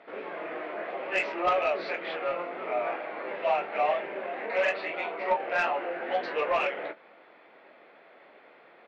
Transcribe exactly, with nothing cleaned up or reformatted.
This lower section of uh, Viaduct could actually be dropped down onto the road.